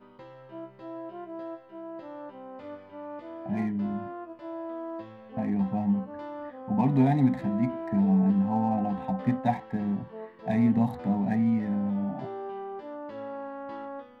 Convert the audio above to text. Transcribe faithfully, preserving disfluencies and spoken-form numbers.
أيوه، أيوه فاهمك. وبرضه يعني بتخلّيك آه، اللي هو لو اتحطيت تحت أي ضغط أو أي